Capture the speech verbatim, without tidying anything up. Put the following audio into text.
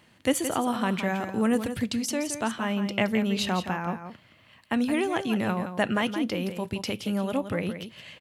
This is Alejandra, one of the producers behind Every Knee Shall Bow. I'm here to let you know that Mike and Dave will be taking a little break